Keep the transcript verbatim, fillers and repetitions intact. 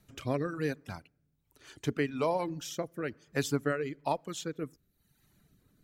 tolerate that. To be long-suffering is the very opposite of